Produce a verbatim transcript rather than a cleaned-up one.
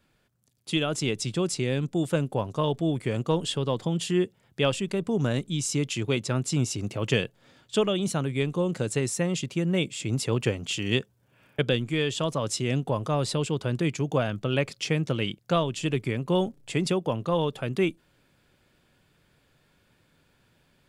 据了解，几周前，部分广告部员工收到通知，表示该部门一些职位将进行调整，受到影响的员工可在三十天内寻求转职。而本月稍早前，广告销售团队主管 Blake Chandley 告知了员工，全球广告团队